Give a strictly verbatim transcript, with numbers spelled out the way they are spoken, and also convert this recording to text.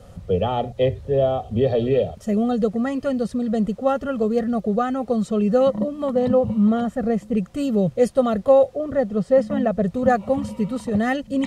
superar esta vieja idea. Según el documento, en dos mil veinticuatro el gobierno cubano consolidó un modelo más restrictivo. Esto marcó un retroceso en la apertura constitucional